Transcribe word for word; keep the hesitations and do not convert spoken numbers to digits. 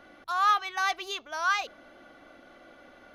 เออไปเลยไปหยิบเลย